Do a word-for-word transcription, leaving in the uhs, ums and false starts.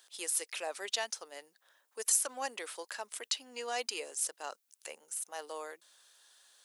He is a clever gentleman, with some wonderful comforting new ideas about things, my lord.